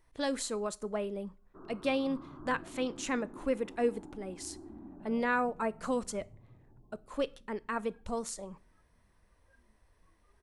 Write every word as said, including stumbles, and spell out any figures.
Closer was the wailing. Again, that faint tremor quivered over the place, and now I caught it, a quick and avid pulsing.